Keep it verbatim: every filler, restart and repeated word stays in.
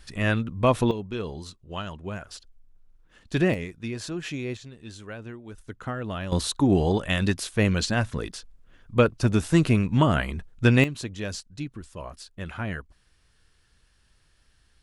and Buffalo Bills Wild West. Today, the association is rather with the Carlisle School and its famous athletes, but to the thinking mind, the name suggests deeper thoughts and higher